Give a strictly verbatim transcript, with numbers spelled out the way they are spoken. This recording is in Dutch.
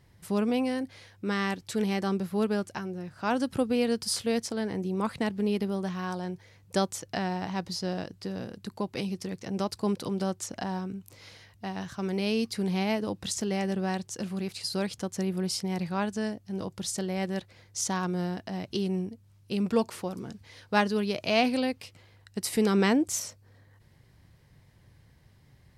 vormingen. Maar toen hij dan bijvoorbeeld aan de garde probeerde te sleutelen en die macht naar beneden wilde halen, dat uh, hebben ze de, de kop ingedrukt. En dat komt omdat um, uh, Khamenei, toen hij de opperste leider werd, ervoor heeft gezorgd dat de revolutionaire garde en de opperste leider samen uh, één, één blok vormen. Waardoor je eigenlijk het fundament